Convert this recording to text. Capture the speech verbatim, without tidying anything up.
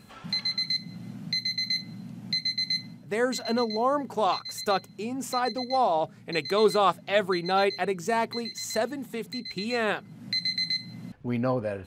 There's an alarm clock stuck inside the wall, and it goes off every night at exactly seven fifty p m We know that